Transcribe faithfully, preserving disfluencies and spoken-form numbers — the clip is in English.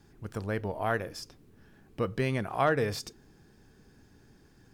with the label artist. But being an artist